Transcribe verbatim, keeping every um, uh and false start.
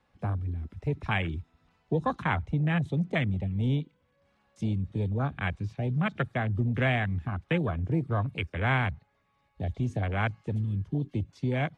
ตามเวลาประเทศไทยหัวข้อข่าวที่น่าสนใจมีดังนี้จีนเตือนว่าอาจจะใช้มาตรการรุนแรงหากไต้หวันเรียกร้องเอกราชและที่สหรัฐจำนวนผู้ติดเชื้อ